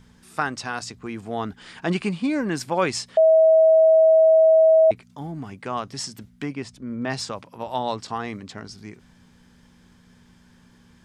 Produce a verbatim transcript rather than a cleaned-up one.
Fantastic, we've won. And you can hear in his voice, like, oh my God, this is the biggest mess up of all time in terms of the